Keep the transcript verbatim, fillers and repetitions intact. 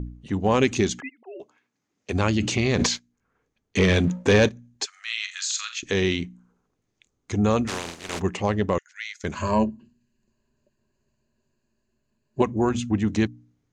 You want to kiss people, and now you can't. And that, to me, is such a conundrum. You know, we're talking about grief and how, what words would you give